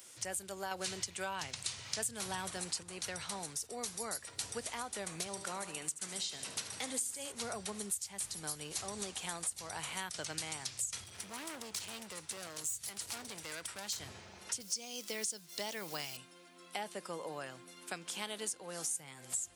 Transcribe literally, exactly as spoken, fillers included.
doesn't allow women to drive, doesn't allow them to leave their homes or work without their male guardian's permission, and a state where a woman's testimony only counts for a half of a man's. Why are we paying their bills and funding their oppression? Today, there's a better way. Ethical oil from Canada's oil sands.